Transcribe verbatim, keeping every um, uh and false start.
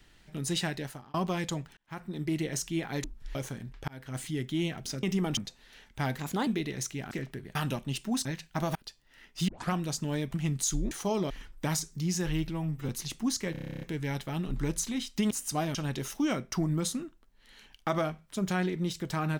und Sicherheit der Verarbeitung hatten im B D S G als Läufer in Paragraph vier G Absatz die man stand. Paragraph neun B D S G Geldbewähr waren dort nicht Bußgeld, aber was? Hier kam das Neue hinzu, vorläufig, dass diese Regelungen plötzlich Bußgeld bewährt waren und plötzlich Dinge, zwei schon hätte früher tun müssen, aber zum Teil eben nicht getan hat,